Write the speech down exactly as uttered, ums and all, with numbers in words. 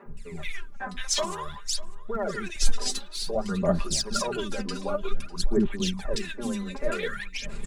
Summarize. Where are these pistols? One remark is an other deadly weapon, which we intend killing the carrier.